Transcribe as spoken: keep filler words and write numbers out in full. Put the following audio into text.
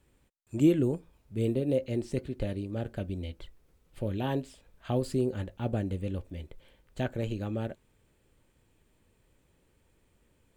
Ngilu bende ne en Secretary mar Cabinet for Lands, Housing and Urban Development chakre higa mar